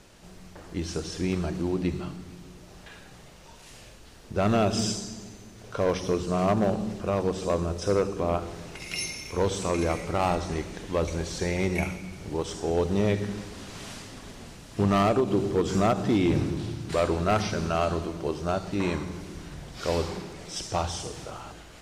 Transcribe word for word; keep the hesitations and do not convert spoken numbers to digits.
i sa svima ljudima. Danas, kao što znamo, pravoslavna crkva proslavlja praznik Vaznesenja Gospodnjeg, u narodu poznatijim, bar u našem narodu poznatijim, kao Spasodan.